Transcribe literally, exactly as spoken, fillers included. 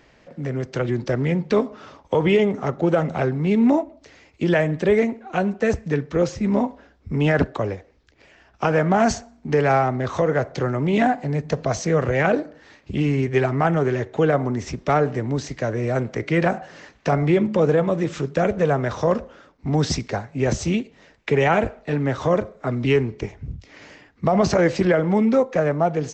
de nuestro ayuntamiento, o bien acudan al mismo y las entreguen antes del próximo miércoles. Además de la mejor gastronomía en este paseo real y de la mano de la Escuela Municipal de Música de Antequera, también podremos disfrutar de la mejor música y así crear el mejor ambiente. Vamos a decirle al mundo que además del